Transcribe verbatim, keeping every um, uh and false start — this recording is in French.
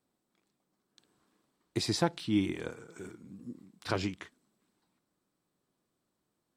Et c'est ça qui est euh, euh, tragique.